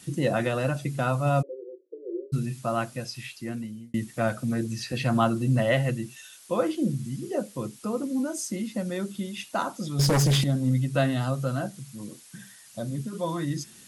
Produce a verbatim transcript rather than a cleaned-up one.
A galera ficava de falar que assistia anime, ficava com medo de ser chamado de nerd. Hoje em dia, pô, todo mundo assiste, é meio que status você assistir anime que tá em alta, né? Tipo, é muito bom isso.